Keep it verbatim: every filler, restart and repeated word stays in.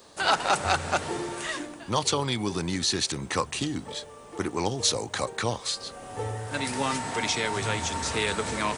Not only will the new system cut queues, but it will also cut costs. Having one British Airways agent here looking after